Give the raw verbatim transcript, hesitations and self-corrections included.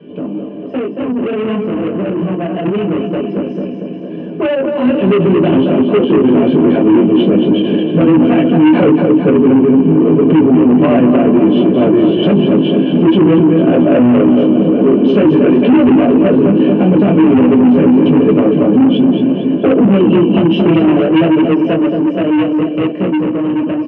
So, so it's very interesting when we have a legal status. Well, a little bit about that. Of course, it would be nice if we have a legal status. But in fact, we hope, hope, hope that the people will abide by these, by these subjects, which have been um, um, stated very clearly by the President, and which I believe have been stated clearly by the Ministers. But will you punch the air at the end of this summer and say, yes, it could have gone better?